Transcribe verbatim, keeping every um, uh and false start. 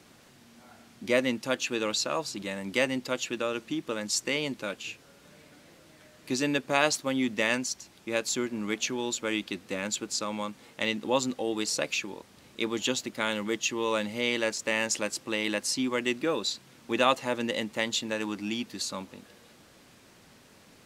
get in touch with ourselves again and get in touch with other people and stay in touch. Because in the past, when you danced, you had certain rituals where you could dance with someone, and it wasn't always sexual. It was just a kind of ritual, and hey, let's dance, let's play, let's see where it goes, without having the intention that it would lead to something.